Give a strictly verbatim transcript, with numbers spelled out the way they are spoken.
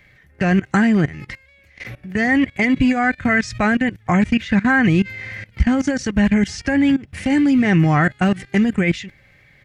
Gun Island. Then N P R correspondent Aarti Shahani tells us about her stunning family memoir of immigration.